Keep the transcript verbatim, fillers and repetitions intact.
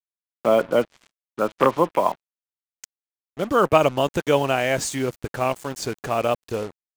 But that's that's pro football. Remember about a month ago when I asked you if the conference had caught up to